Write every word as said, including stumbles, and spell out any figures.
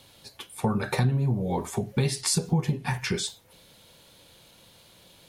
for an Academy Award for Best Supporting Actress.